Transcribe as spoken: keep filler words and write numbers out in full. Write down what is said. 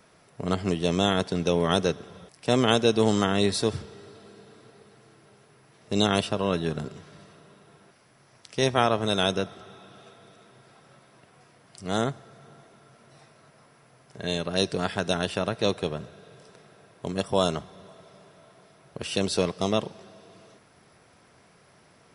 ونحن جماعة ذو عدد. كم عددهم مع يوسف؟ اثنا عشر رجلا. كيف عرفنا العدد؟ ها؟ أي رأيت أحد عشر كوكبا هم إخوانه، والشمس والقمر